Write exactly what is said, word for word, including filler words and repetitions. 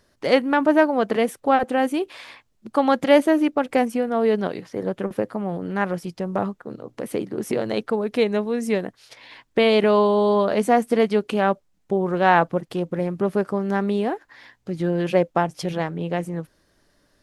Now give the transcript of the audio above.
Eh, me han pasado como tres, cuatro así, como tres así porque han sido novios, novios. El otro fue como un arrocito en bajo que uno pues se ilusiona y como que no funciona. Pero esas tres yo quedaba purgada porque, por ejemplo, fue con una amiga, pues yo reparche, re amigas,